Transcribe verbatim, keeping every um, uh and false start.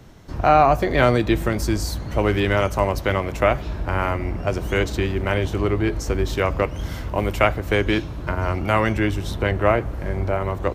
Uh, I think the only difference is probably the amount of time I spent on the track. Um, as a first year, you managed a little bit, so this year I've got on the track a fair bit. Um, no injuries, which has been great, and um, I've got